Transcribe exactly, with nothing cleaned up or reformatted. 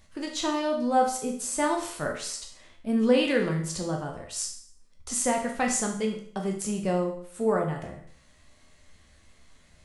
For the child loves itself first and later learns to love others, to sacrifice something of its ego for another.